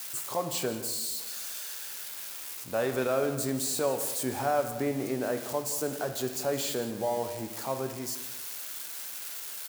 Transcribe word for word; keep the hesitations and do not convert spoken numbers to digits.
of conscience, David owns himself to have been in a constant agitation while he covered his